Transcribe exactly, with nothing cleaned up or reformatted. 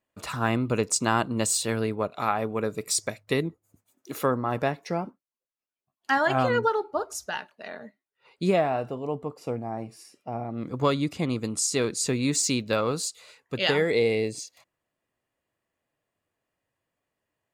time, but it's not necessarily what I would have expected for my backdrop. I like um, your little books back there. Yeah, the little books are nice. Um, well, you can't even see, so you see those, but yeah. there is